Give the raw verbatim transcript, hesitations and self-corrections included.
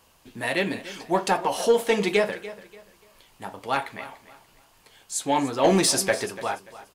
met him and worked out the whole thing together. Now the blackmail. Swan was only suspected of blackmail.